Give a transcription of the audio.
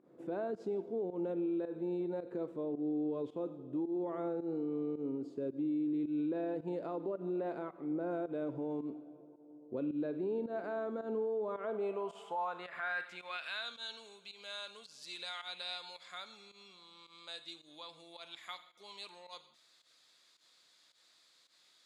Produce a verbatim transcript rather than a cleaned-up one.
فاسقون الذين كفروا وصدوا عن سبيل الله أضل أعمالهم والذين آمنوا وعملوا الصالحات وآمنوا بما نزل على محمد وهو الحق من رب